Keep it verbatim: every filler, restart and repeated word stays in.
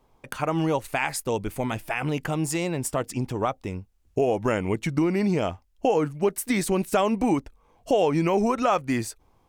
I cut them real fast, though, before my family comes in and starts interrupting. Oh, Bren, what you doing in here? Oh, what's this? One sound booth? Oh, you know who would love this?